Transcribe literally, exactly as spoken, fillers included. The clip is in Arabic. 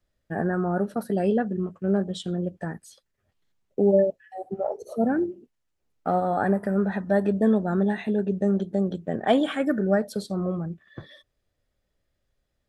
انا معروفة في العيلة بالمكرونة البشاميل بتاعتي. ومؤخرا اه انا كمان بحبها جدا وبعملها حلو جدا جدا جدا، اي حاجة بالوايت صوص عموما.